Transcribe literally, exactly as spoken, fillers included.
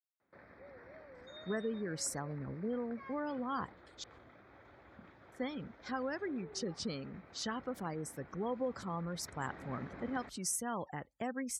Whether you're selling a little or a lot, thing. However you cha-ching, Shopify is the global commerce platform that helps you sell at every